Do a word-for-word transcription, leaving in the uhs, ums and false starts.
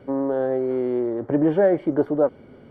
приближающий государство.